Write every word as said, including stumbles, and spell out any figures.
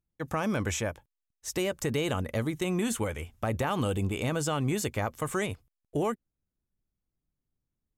your Prime membership. Stay up to date on everything newsworthy by downloading the Amazon Music app for free or